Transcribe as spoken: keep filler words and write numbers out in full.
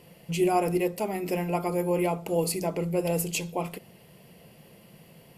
girare direttamente nella categoria apposita per vedere se c'è qualche